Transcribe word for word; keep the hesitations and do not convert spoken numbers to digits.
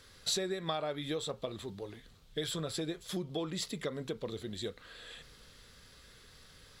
Sede maravillosa para el fútbol. ¿eh? Es una sede futbolísticamente por definición.